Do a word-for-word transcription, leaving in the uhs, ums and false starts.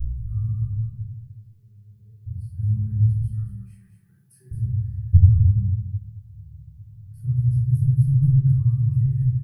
So it's, it's, a, it's a really complicated